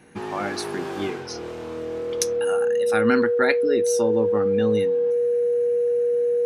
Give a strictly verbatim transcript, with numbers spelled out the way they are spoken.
empires for years. Uh, if I remember correctly, it sold over a million